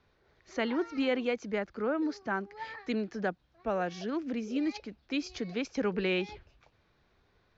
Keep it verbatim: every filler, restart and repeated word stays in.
салют сбер я тебе открою мустанг ты мне туда положил в резиночки тысячу двести рублей